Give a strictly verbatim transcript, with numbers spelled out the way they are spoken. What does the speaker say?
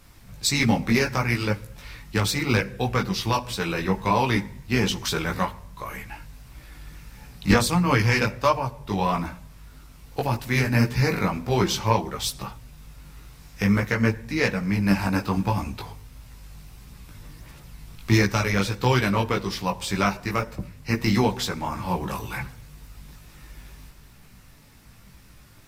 Simon Pietarille ja sille opetuslapselle, joka oli Jeesukselle rakkain. Ja sanoi heidät tavattuaan, ovat vieneet Herran pois haudasta, emmekä me tiedä, minne hänet on pantu. Pietari ja se toinen opetuslapsi lähtivät heti juoksemaan haudalle.